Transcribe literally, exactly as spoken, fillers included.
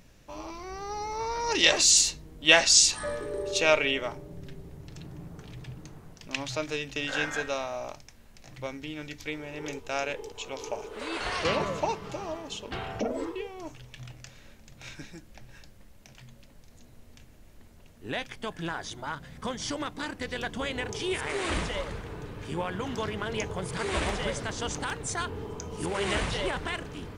Oh, yes! Yes! Ci arriva. Nonostante l'intelligenza da bambino di prima elementare, ce l'ho fatta. Ce l'ho fatta! Sono Giulio! L'ectoplasma consuma parte della tua energia, Eren. Più a lungo rimani a contatto con questa sostanza, più energia perdi.